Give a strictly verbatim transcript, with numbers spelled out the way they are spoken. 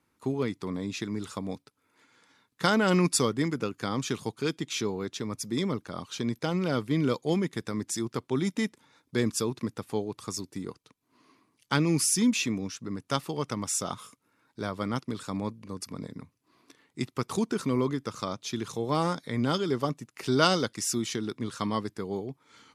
כור העיתונאי של מלחמות. כאן אנו צועדים בדרכם של חוקרי תקשורת שמצביעים על כך שניתן להבין לעומק את המציאות הפוליטית באמצעות מטאפורות חזותיות. אנו עושים שימוש במטאפורת המסך להבנת מלחמות בנות זמננו. התפתחות טכנולוגית אחת שלכאורה אינה רלוונטית כלל לכיסוי של מלחמה וטרור,